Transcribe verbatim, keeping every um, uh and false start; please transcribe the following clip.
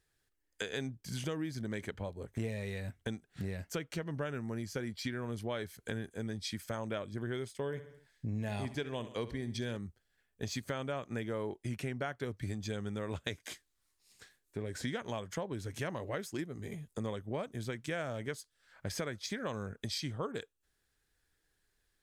And there's no reason to make it public. Yeah, yeah. And yeah. It's like Kevin Brennan when he said he cheated on his wife and and then she found out. Did you ever hear this story? No. He did it on Opie and Jim and she found out and they go, he came back to Opie and Jim and they're like, they're like, so you got in a lot of trouble. He's like, yeah, my wife's leaving me. And they're like, what? He's like, yeah, I guess I said I cheated on her and she heard it.